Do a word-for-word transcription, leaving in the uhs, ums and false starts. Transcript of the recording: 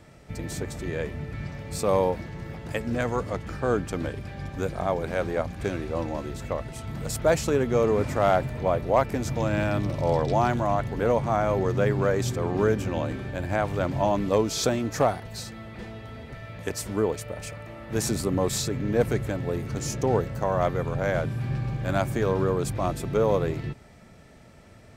nineteen sixty-eight. So it never occurred to me that I would have the opportunity to own one of these cars, especially to go to a track like Watkins Glen or Lime Rock, Mid-Ohio, where they raced originally, and have them on those same tracks. It's really special. This is the most significantly historic car I've ever had, and I feel a real responsibility